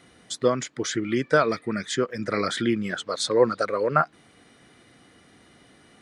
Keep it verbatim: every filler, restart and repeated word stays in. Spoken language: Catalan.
doncs possibilita la connexió entre les línies Barcelona-Tarragona